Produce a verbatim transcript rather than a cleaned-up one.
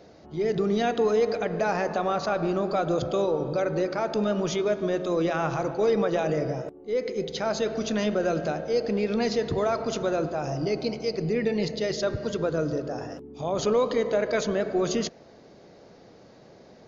ये दुनिया तो एक अड्डा है तमाशा बीनों का दोस्तों, गर देखा तुम्हें मुसीबत में तो यहाँ हर कोई मजा लेगा। एक इच्छा से कुछ नहीं बदलता, एक निर्णय से थोड़ा कुछ बदलता है, लेकिन एक दृढ़ निश्चय सब कुछ बदल देता है। हौसलों के तरकस में कोशिश